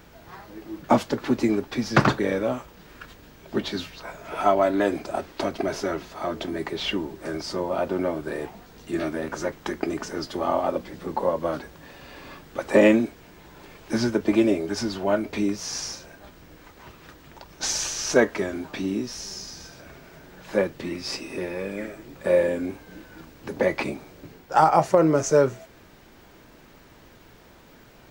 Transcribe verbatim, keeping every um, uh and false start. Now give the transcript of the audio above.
After putting the pieces together, which is how I learned, I taught myself how to make a shoe. And so I don't know the, you know, the exact techniques as to how other people go about it. But then, this is the beginning. This is one piece, second piece, third piece here, and the backing. I, I found myself